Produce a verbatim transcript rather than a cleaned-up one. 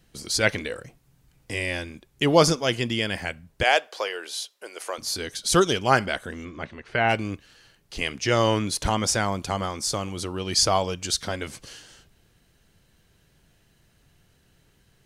It was the secondary. And it wasn't like Indiana had bad players in the front six. Certainly at linebacker, Micah McFadden, Cam Jones, Thomas Allen. Tom Allen's son was a really solid, just kind of